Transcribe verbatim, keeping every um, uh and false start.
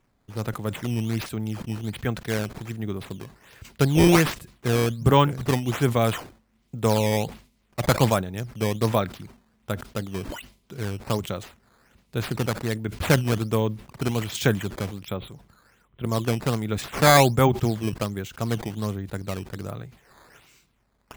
zaatakować w innym miejscu, niż, niż mieć piątkę przeciwników do sobie. To nie jest e, broń, którą używasz do atakowania, nie? Do, do walki. Tak, tak wiesz, e, cały czas. To jest tylko taki jakby przedmiot, do, który możesz strzelić od czasu do czasu. Który ma ograniczoną ilość strzał, bełtów lub tam wiesz, kamyków, noży i tak dalej, i tak dalej.